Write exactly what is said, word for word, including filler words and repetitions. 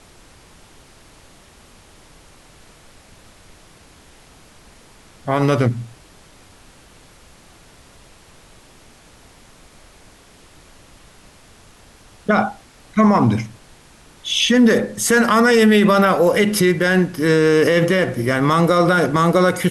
Anladım. Ya tamamdır. Şimdi sen ana yemeği bana o eti ben e, evde yani mangalda mangala